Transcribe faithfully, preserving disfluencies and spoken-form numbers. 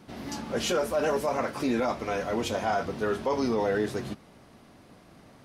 I should have, I never thought how to clean it up, and I, I wish I had, but there's bubbly little areas like